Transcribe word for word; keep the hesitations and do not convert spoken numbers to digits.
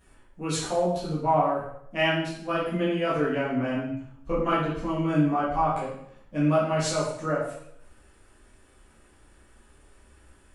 was called to the bar and, like many other young men, put my diploma in my pocket and let myself drift.